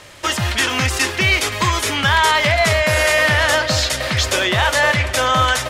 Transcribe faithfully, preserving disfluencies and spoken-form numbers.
Вернусь, и ты узнаешь, что я далеко.